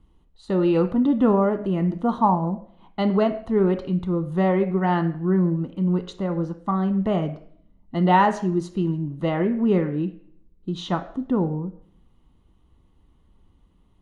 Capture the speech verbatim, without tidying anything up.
So he opened a door at the end of the hall, and went through it into a very grand room in which there was a fine bed, and as he was feeling very weary he shut the door